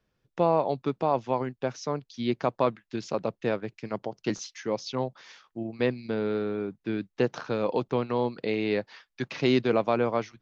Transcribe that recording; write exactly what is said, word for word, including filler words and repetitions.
Pas, on peut pas avoir une personne qui est capable de s'adapter avec n'importe quelle situation ou même euh, de, d'être euh, autonome et de créer de la valeur ajoutée